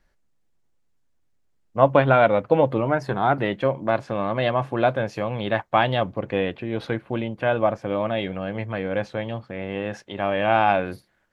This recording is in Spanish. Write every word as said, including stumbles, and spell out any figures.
No, pues la verdad, como tú lo mencionabas, de hecho, Barcelona me llama full la atención ir a España, porque de hecho yo soy full hincha del Barcelona y uno de mis mayores sueños es ir a ver al